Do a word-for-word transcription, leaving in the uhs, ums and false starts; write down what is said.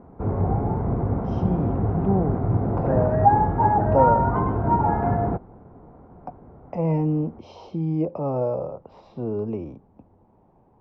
细路的安息日里